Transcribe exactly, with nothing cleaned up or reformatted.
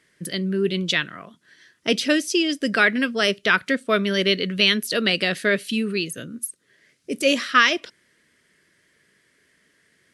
and mood in general. I chose to use the Garden of Life doctor-formulated Advanced Omega for a few reasons. It's a high